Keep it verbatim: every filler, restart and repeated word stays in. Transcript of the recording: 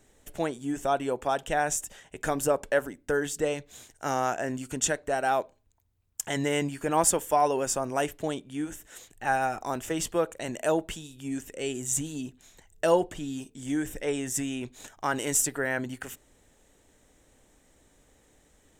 Point Youth Audio Podcast. It comes up every Thursday, uh, and you can check that out. And then you can also follow us on Life Point Youth uh, on Facebook and L P Youth A Z, L P Youth A Z on Instagram, and you can